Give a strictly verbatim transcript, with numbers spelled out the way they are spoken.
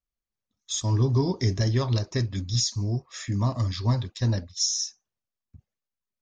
Son logo est d'ailleurs la tête de Gizmo fumant un joint de cannabis.